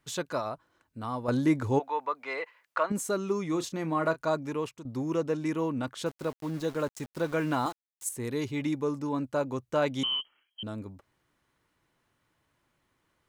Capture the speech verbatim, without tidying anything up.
ದರ್ಶಕ ನಾವ್ ಅಲ್ಲಿಗ್ ಹೋಗೋ ಬಗ್ಗೆ ಕನ್ಸಲ್ಲೂ ಯೋಚ್ನೆ ಮಾಡಕ್ಕಾಗ್ದಿರೋಷ್ಟ್ ದೂರದಲ್ಲಿರೋ ನಕ್ಷತ್ರಪುಂಜಗಳ ಚಿತ್ರಗಳ್ನ ಸೆರೆಹಿಡೀಬಲ್ದು ಅಂತ ಗೊತ್ತಾಗಿ ನಂಗ್ ಭಯ ಆಗೋಯ್ತು.